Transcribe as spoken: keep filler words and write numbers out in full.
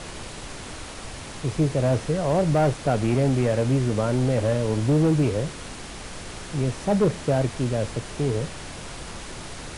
इसी तरह से और बाज़ ताबीरें भी अरबी ज़ुबान में हैं, उर्दू में भी है, ये सब इख्तियार की जा सकती हैं।